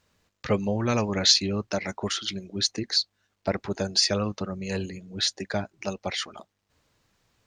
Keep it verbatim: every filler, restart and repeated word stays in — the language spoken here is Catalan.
Promou l'elaboració de recursos lingüístics per potenciar l'autonomia lingüística del personal.